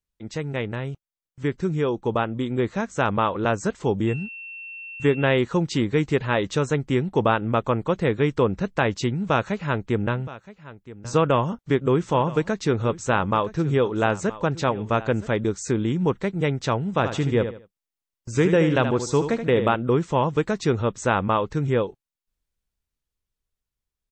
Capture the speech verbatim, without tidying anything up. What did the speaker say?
Cạnh tranh ngày nay, việc thương hiệu của bạn bị người khác giả mạo là rất phổ biến. Việc này không chỉ gây thiệt hại cho danh tiếng của bạn mà còn có thể gây tổn thất tài chính và khách hàng tiềm năng. Do đó, việc đối phó với các trường hợp giả mạo thương hiệu là rất quan trọng và cần phải được xử lý một cách nhanh chóng và chuyên nghiệp. Dưới đây là một số cách để bạn đối phó với các trường hợp giả mạo thương hiệu.